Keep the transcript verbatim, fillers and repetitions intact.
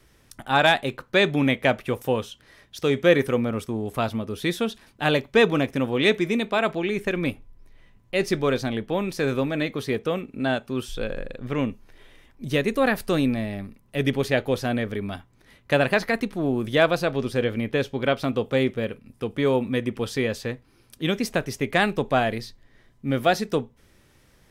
Άρα εκπέμπουν κάποιο φως στο υπέρυθρο μέρος του φάσματος ίσως, αλλά εκπέμπουν ακτινοβολία επειδή είναι πάρα πολύ θερμοί. Έτσι μπόρεσαν λοιπόν σε δεδομένα είκοσι ετών να τους ε, βρουν. Γιατί τώρα αυτό είναι εντυπωσιακό σαν έβριμα? Καταρχάς, κάτι που διάβασα από τους ερευνητές που γράψαν το paper, το οποίο με εντυπωσίασε, είναι ότι στατιστικά αν το πάρεις, με βάση το